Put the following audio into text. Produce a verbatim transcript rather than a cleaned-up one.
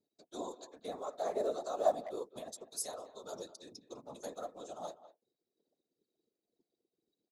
একটু যদি আমাকে আইডিয়া দাও তাহলে আমি একটু ম্যানেজ করতেছি, আর অন্যভাবে যদি কোনো মডিফাই করার প্রয়োজন হয়